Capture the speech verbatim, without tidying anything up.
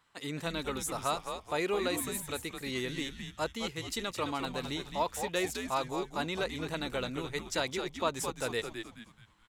ಇಂಧನಗಳು ಸಹ ಪೈರೋಲೈಸಿಸ್ ಪ್ರತಿಕ್ರಿಯೆಯಲ್ಲಿ ಅತಿ ಹೆಚ್ಚಿನ ಪ್ರಮಾಣದಲ್ಲಿ ಆಕ್ಸಿಡೈಸ್ಡ್ ಹಾಗೂ ಅನಿಲ ಇಂಧನಗಳನ್ನು ಹೆಚ್ಚಾಗಿ ಉತ್ಪಾದಿಸುತ್ತದೆ.